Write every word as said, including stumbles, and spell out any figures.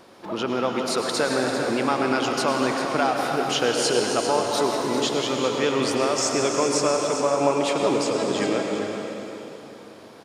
Możemy robić co chcemy, nie mamy narzuconych praw przez zaborców. Myślę, że dla wielu z nas nie do końca chyba mamy świadomość, co robimy.